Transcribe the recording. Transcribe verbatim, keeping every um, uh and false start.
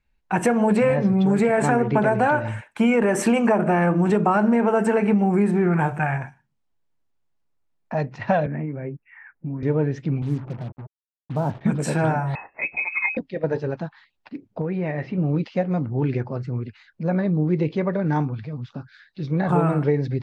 अच्छा, मुझे मैं सोचूं मुझे कितना ऐसा मल्टी पता था टैलेंटेड है। कि ये रेसलिंग करता है, मुझे बाद में पता चला कि मूवीज भी बनाता है। अच्छा नहीं भाई, मुझे बस इसकी मूवीज पता था, बाद में पता अच्छा। चला। जब क्या पता चला था कि कोई ऐसी मूवी थी यार, मैं भूल गया कौन सी मूवी थी। मतलब मैंने मूवी देखी है बट मैं नाम भूल गया उसका, जिसमें ना रोमन हाँ। रेंस भी